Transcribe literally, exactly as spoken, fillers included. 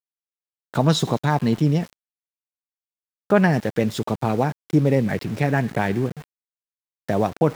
คำว่าสุขภาพในที่นี้ก็น่าจะเป็นสุขภาวะที่ไม่ได้หมายถึงแค่ด้านกายด้วยแต่ว่าโพช